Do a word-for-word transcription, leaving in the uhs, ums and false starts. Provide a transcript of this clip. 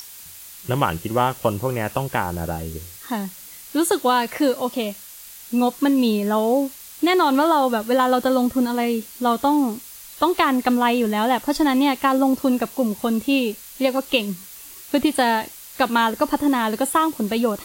น้ำหวานคิดว่าคนพวกนี้ต้องการอะไรค่ะรู้สึกว่าคือโอเคงบมันมีแล้วแน่นอนว่าเราแบบเวลาเราจะลงทุนอะไรเราต้องต้องการกำไรอยู่แล้วแหละเพราะฉะนั้นเนี่ยการลงทุนกับกลุ่มคนที่เรียกว่าเก่งเพื่อที่จะกลับมาแล้วก็พัฒนาแล้วก็สร้างผลประโยชน์